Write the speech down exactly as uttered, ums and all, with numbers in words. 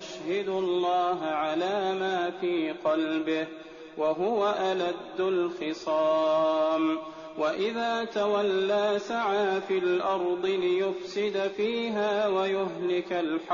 يشهد الله على ما في قلبه وهو ألد الخصام وإذا تولى سعى في الأرض ليفسد فيها ويهلك الحرث